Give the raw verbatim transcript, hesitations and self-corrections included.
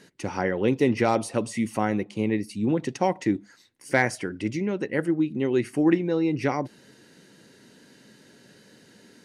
to hire. LinkedIn Jobs helps you find the candidates you want to talk to faster. Did you know that every week nearly forty million jobs